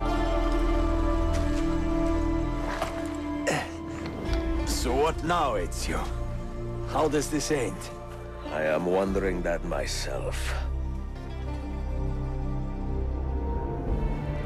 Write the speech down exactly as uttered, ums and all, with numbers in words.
So what now, Ezio? How does this end? I am wondering that myself.